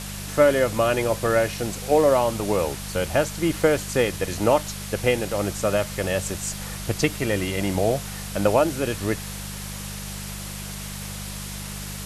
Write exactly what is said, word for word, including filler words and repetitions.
portfolio of mining operations all around the world. So it has to be first said that it's not dependent on its South African assets particularly anymore, and the ones that it re